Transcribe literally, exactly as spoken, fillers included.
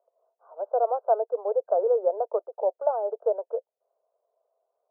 அவசரமா சமைக்கும் போது கையில எண்ணெய் கொட்டி கொப்பளம் ஆயிடுச்சு எனக்கு.